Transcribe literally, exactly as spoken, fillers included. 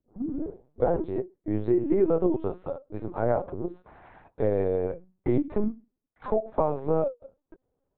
Bence yüz elli yıla da uzasa bizim hayatımız, e, eğitim çok fazla